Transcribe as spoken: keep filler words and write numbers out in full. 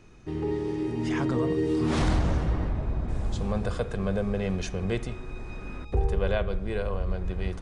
في حاجه غلط. ثم انت خدت المدام منين؟ مش من بيتي؟ دي تبقى لعبه كبيره قوي يا مجدي بيه.